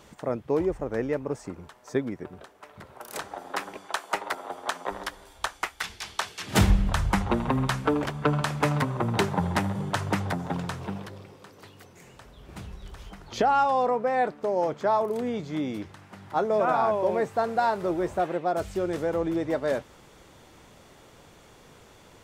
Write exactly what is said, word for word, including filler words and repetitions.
Frantoio Fratelli Ambrosini. Seguitemi. Ciao Roberto, ciao Luigi. Allora, ciao. Come sta andando questa preparazione per Oliveti Aperti?